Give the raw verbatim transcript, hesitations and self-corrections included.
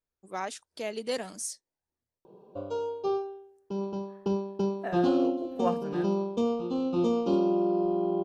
o Vasco, que é a liderança. É, eu concordo, né?